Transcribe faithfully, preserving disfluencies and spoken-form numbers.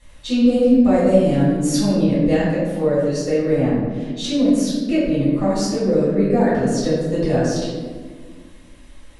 She gave him by the hand, swinging it back and forth as they ran. She went skipping across the road regardless of the dust.